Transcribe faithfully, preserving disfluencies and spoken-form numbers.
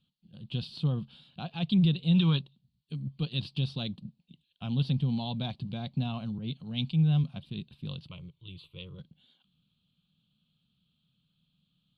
just sort of, I, I can get into it, but it's just like, I'm listening to them all back to back now and ra ranking them. I feel, feel it's my least favorite.